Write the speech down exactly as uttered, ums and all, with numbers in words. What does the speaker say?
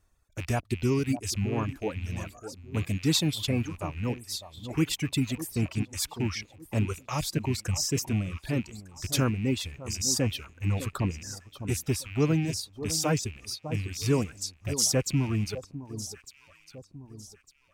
Adaptability is more important than ever. When conditions change without notice, quick strategic thinking is crucial. And with obstacles consistently impending, determination is essential in overcoming them. It's this willingness, decisiveness, and resilience that sets Marines apart.